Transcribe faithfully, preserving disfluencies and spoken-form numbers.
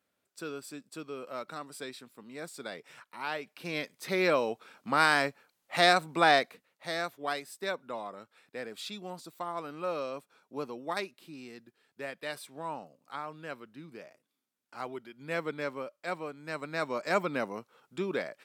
to the to the uh, conversation from yesterday. I can't tell my half black, half white stepdaughter that if she wants to fall in love with a white kid, that that's wrong. I'll never do that. I would never, never, ever, never, never, ever, never do that.